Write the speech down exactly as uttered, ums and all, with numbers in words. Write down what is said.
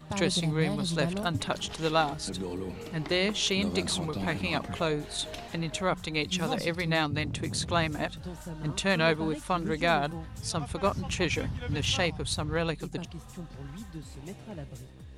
dressing room was left untouched to the last, and there she and Dixon were packing up clothes and interrupting each other every now and then to exclaim at, and turn over with fond regard, some forgotten treasure in the shape of some relic of the